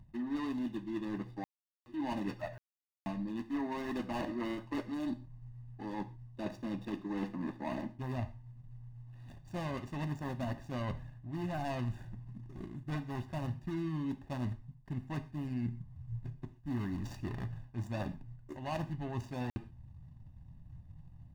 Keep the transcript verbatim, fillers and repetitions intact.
you really need to be there to form if you want to get better. Um, and if you're worried about your equipment, well, that's going to take away from your flying. Yeah, yeah. So, so let me start back. So we have, there, there's kind of two kind of conflicting theories here. Is that a lot of people will say